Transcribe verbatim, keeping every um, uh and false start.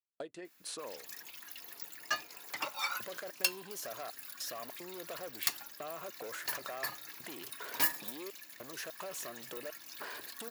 I take so. उपकरणैः सह सामान्यतः विशिष्टाः कोष्ठकाः इति ये अनुषः सन्तुलन